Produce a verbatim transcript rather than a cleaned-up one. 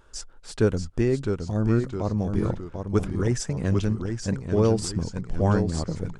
stood a big stood a armored big automobile, automobile with racing engine with racing and oil smoke pouring out of it.